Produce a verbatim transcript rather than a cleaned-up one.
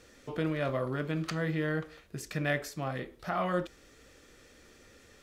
Open, we have our ribbon right here. This connects my power.